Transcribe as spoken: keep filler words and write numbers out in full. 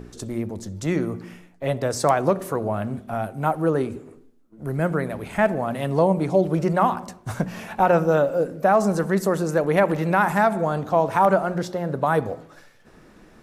to be able to do. And uh, so I looked for one, uh, not really remembering that we had one, and lo and behold, we did not. Out of the uh, thousands of resources that we have, we did not have one called How to Understand the Bible.